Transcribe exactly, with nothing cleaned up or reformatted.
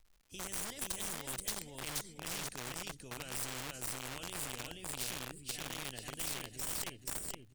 He has lived and worked and worked in Mexico, Brazil, Brazil, Bolivia, Bolivia, Chile, United States.